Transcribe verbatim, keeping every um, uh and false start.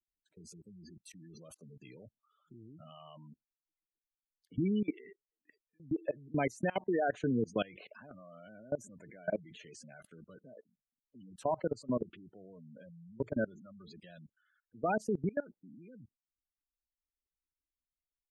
because I think he's got two years left on the deal. Mm-hmm. Um, he, my snap reaction was like, I don't know, that's not the guy I'd be chasing after. But uh, you know, talking to some other people and, and looking at his numbers again, last year he got he got